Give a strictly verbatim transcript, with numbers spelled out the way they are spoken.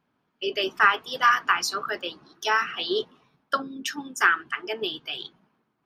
你哋快啲啦!大嫂佢哋而家喺東涌站等緊你哋